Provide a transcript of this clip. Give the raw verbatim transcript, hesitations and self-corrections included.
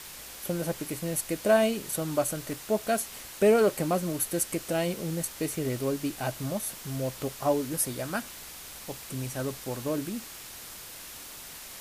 son las aplicaciones que trae, son bastante pocas, pero lo que más me gustó es que trae una especie de Dolby Atmos, Moto Audio se llama, optimizado por Dolby.